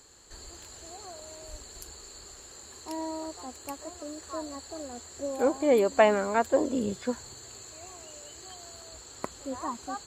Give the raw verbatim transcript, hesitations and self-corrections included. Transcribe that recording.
Oke, yo pa mangga tuh di itu. Kita